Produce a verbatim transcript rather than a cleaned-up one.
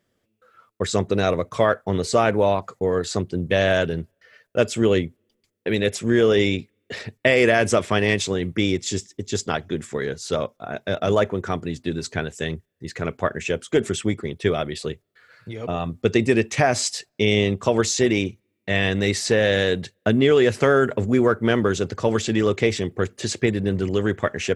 or something out of a cart on the sidewalk or something bad. And that's really, I mean, it's really, A, it adds up financially, and B, it's just, it's just not good for you. So I, I like when companies do this kind of thing, these kind of partnerships. Good for Sweetgreen too, obviously. Yep. Um, but they did a test in Culver City, and they said a nearly a third of WeWork members at the Culver City location participated in the delivery partnership